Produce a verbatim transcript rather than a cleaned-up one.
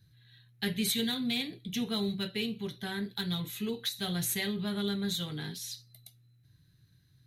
Addicionalment, juga un paper important en el flux de la selva de l'Amazones.